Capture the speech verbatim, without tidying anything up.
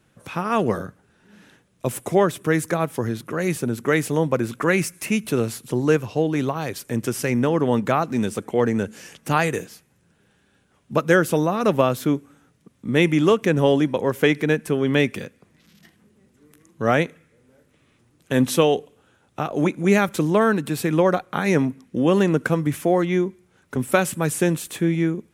power. Of course, praise God for his grace and his grace alone, but his grace teaches us to live holy lives and to say no to ungodliness according to Titus. But there's a lot of us who may be looking holy, but we're faking it till we make it. Right? And so uh, we, we have to learn to just say, Lord, I, I am willing to come before you, confess my sins to you,